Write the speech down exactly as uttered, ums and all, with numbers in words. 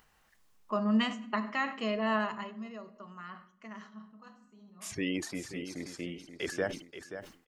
con una estaca que era ahí medio automática, algo así, ¿no? Sí, sí, sí, sí, sí. Ese, ese,